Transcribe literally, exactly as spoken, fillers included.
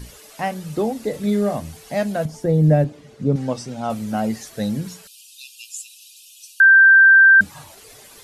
And don't get me wrong, I'm not saying that you mustn't have nice things.